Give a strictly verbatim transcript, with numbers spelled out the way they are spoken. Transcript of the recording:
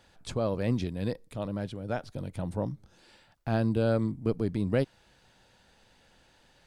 twelve engine in it. Can't imagine where that's going to come from. And um, but we've been ready.